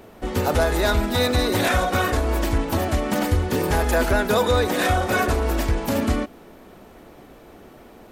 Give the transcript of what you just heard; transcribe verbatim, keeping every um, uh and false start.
Habari ya mjini, nataka ndogo.